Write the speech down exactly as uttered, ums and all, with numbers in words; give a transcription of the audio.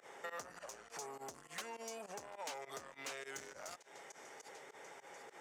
Prove you wrong, I made it out.